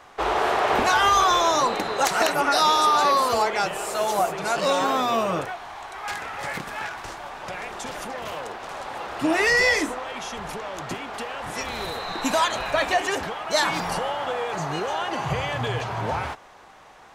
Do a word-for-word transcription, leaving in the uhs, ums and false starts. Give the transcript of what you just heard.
No! Let's go! I got so lucky. Uh. Back to throw. Please! Throw deep downfield. He got it. Did I catch it? Yeah. He pulled in one-handed. Wow.